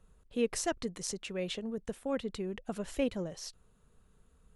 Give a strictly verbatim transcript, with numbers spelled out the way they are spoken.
He accepted the situation with the fortitude of a fatalist.